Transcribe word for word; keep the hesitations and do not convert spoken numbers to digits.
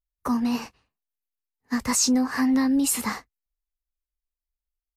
ごめん。私の判断ミスだ。